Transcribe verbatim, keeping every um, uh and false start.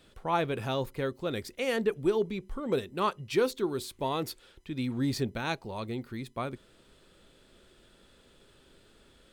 private healthcare clinics, and it will be permanent, not just a response to the recent backlog increased by the